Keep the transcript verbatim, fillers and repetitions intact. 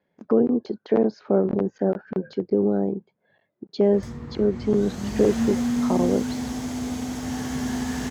going to transform himself into the wind, just to demonstrate his powers.